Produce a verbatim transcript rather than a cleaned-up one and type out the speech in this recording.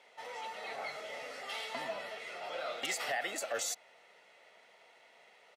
These patties are so